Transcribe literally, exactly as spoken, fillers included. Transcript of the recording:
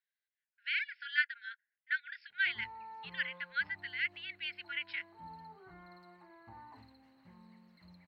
வேலை சொல்லாதம்மா, நான் ஒண்ணு சும்மா இல்ல. இன்னும் ரெண்டு மாசத்துல டிஎன்பிஎஸ்சி பரீட்சை.